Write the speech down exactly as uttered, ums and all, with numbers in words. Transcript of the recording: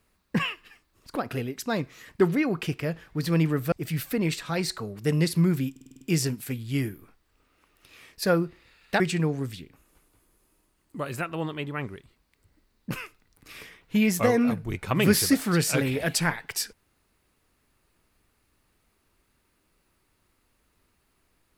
It's quite clearly explained. The real kicker was when he reversed, if you finished high school, then this movie isn't for you. So, that original review. Right, is that the one that made you angry? He is well, then uh, we're coming vociferously okay. attacked.